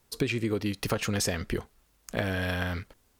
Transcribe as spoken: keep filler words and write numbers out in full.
specifico ti, ti faccio un esempio. Eh,